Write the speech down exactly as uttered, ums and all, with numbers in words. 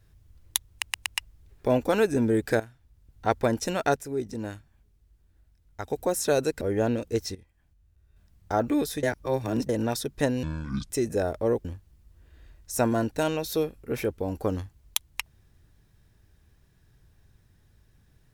Pɔnkɔ no dzi mbirka. Apɔnkye no atsew egyina. Akokɔsradze ka ɔwia no ekyir. Adoow so a ɔwɔ hɔn nkyɛn na so pɛn tsie dza ɔrokɔ no. Samantam no so rehwɛ pɔnkɔ no.